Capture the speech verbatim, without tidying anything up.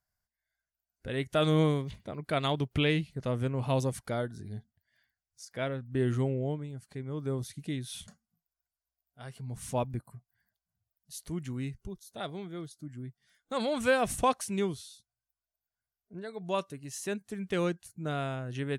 Pera aí que tá no, tá no canal do Play, que eu tava vendo House of Cards aqui. Esse cara beijou um homem, eu fiquei, meu Deus, o que que é isso? Ai, que homofóbico. Estúdio I. Putz, tá, vamos ver o Estúdio I. Não, vamos ver a Fox News. Onde é que eu boto aqui? cento e trinta e oito na G V